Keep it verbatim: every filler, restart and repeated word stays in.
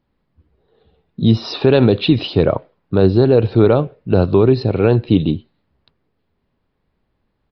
Yessefra mačči d kra, mazal ar tura lehdur-is rran tili.